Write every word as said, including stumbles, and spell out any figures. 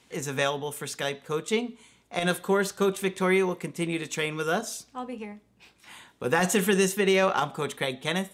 is available for Skype coaching. And of course, Coach Victoria will continue to train with us. I'll be here. Well, that's it for this video. I'm Coach Craig Kenneth.